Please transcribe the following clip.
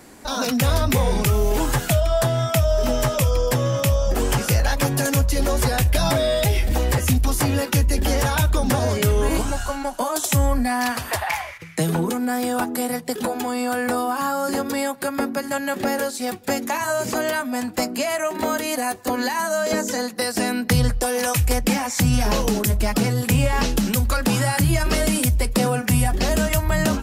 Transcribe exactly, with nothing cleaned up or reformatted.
Me enamoro. Quisiera que esta noche no se acabe. Es imposible que te quiera como yo. Como, como Ozuna. Te juro nadie va a quererte como yo lo hago. Dios mío que me perdone, pero si es pecado, solamente quiero morir a tu lado y hacerte sentir todo lo que te hacía. Jure que aquel día nunca olvidaría. Me dijiste que volvía, pero yo me lo